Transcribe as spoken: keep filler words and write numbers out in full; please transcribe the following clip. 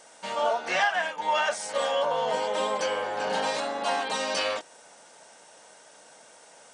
no tiene hueso.